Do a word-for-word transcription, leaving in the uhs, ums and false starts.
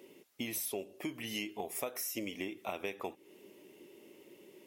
Ils sont publiés en fac-similé avec en